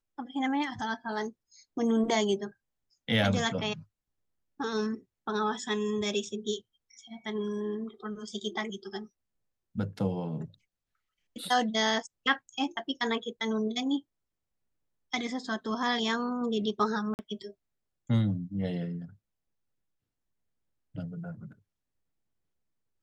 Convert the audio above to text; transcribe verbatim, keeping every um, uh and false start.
apa sih namanya asal-asalan menunda gitu. Iya, adalah betul. Kayak um, pengawasan dari segi kesehatan reproduksi kita gitu kan. Betul. Kita udah siap eh tapi karena kita nunda nih ada sesuatu hal yang jadi penghambat gitu. Hmm, ya ya ya. Benar benar benar.